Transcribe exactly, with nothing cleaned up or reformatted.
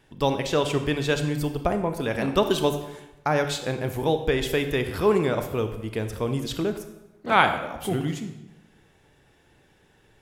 dan Excelsior binnen zes minuten op de pijnbank te leggen. En dat is wat Ajax en, en vooral P S V tegen Groningen afgelopen weekend gewoon niet is gelukt. Nou ja, ja absoluut. Conclusie.